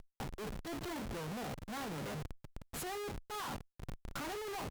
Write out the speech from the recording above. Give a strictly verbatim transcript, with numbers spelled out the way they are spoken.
ウッド状況もないので、そういった軽めの